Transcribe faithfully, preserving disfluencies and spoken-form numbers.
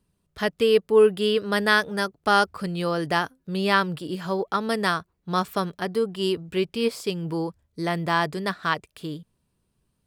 ꯐꯇꯦꯄꯨꯔꯒꯤ ꯃꯅꯥꯛ ꯅꯛꯄ ꯈꯨꯟꯌꯣꯜꯗ ꯃꯤꯌꯥꯝꯒꯤ ꯏꯍꯧ ꯑꯃꯅ ꯃꯐꯝ ꯑꯗꯨꯒꯤ ꯕ꯭ꯔꯤꯇꯤꯁꯁꯤꯡꯕꯨ ꯂꯥꯟꯗꯥꯗꯨꯅ ꯍꯥꯠꯈꯤ꯫